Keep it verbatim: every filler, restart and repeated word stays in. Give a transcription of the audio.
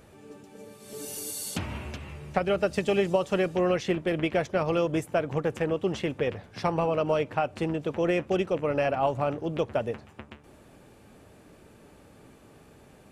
স্বাধীনতার ছেচল্লিশ বছরে পুরনো শিল্পের বিকাশ না হলেও বিস্তার ঘটেছে নতুন শিল্পের। সম্ভাবনাময় খাত চিহ্নিত করে পরিকল্পনা নেয়ার আহ্বান উদ্যোক্তাদের।